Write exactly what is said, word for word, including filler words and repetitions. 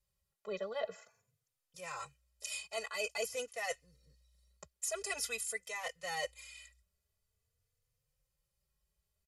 way to live. Yeah. And I, I think that sometimes we forget that